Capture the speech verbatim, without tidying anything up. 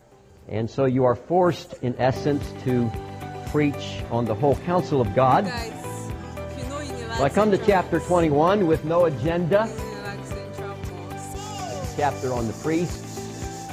And so you are forced, in essence, to preach on the whole counsel of God. So I come to chapter twenty-one with no agenda. Chapter on the priests.